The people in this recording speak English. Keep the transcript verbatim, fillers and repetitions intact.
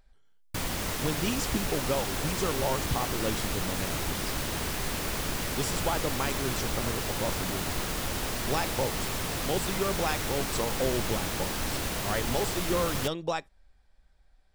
When these people go, these are large populations of Monastics. This is why the migrants are coming across the border. Black folks. Most of your black folks are old black folks. All right. Most of your young black